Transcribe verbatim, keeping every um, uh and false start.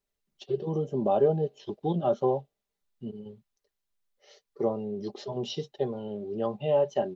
제도를 좀 마련해 주고 나서 음 그런 육성 시스템을 운영해야 하지 않